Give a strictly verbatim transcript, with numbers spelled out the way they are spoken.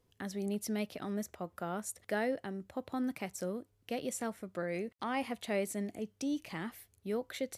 as we need to make it on this podcast, go and pop on the kettle, get yourself a brew. I have chosen a decaf Yorkshire